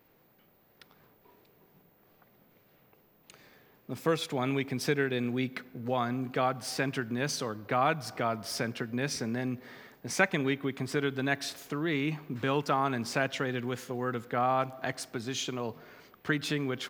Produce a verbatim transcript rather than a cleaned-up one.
The first one we considered in week one, God-centeredness or God's God-centeredness, and then the second week we considered the next three, built on and saturated with the Word of God, expositional preaching, which